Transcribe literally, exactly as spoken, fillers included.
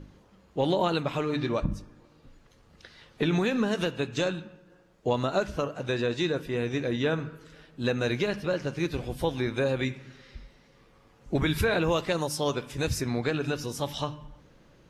والله أعلم بحاله إيه دلوقتي. المهم هذا الدجال وما أكثر الدجاجيل في هذه الأيام، لما رجعت بقى لتدرية الحفاظ للذهبي، وبالفعل هو كان صادق في نفس المجلد نفس الصفحة،